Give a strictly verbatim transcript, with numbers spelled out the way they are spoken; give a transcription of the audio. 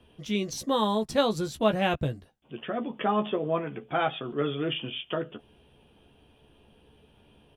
Gene Small tells us what happened. The Tribal Council wanted to pass a resolution to start the